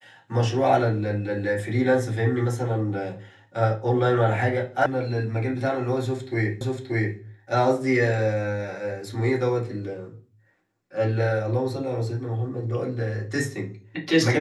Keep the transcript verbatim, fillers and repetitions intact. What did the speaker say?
مشروع على ال ال الfreelance فاهمني، مثلًا آآ online والّا حاجة. أنا ال المجال بتاعنا اللي هو software software آآ قصدي آآ اسمه إيه دوّة ال ال اللهم صل على سيدنا محمد اللي هو الtesting. الtesting. مجال